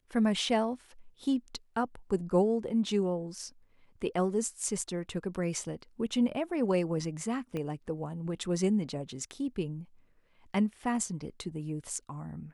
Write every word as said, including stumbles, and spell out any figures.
From a shelf heaped up with gold and jewels, the eldest sister took a bracelet, which in every way was exactly like the one which was in the judge's keeping, and fastened it to the youth's arm.